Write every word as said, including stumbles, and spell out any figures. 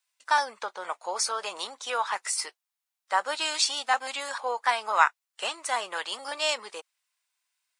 カウントとの構想で人気を博す。ダブリューシーダブリュー 崩壊後は、現在のリングネームで